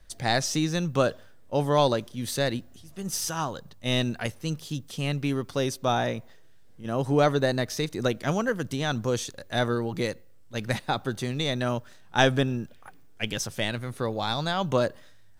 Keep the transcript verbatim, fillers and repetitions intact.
past season, but overall, like you said, he, he's been solid. And I think he can be replaced by, you know, whoever that next safety. Like, I wonder if a Deion Bush ever will get, like, that opportunity. I know I've been, I guess, a fan of him for a while now, but